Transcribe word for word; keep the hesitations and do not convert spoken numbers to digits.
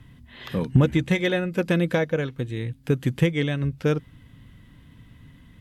मग तिथे गेल्यानंतर त्याने काय करायला पाहिजे, तर तिथे गेल्यानंतर